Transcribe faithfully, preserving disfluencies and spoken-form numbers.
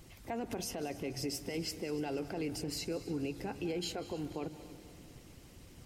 Cada parcel·la que existeix té una localització única i això comporta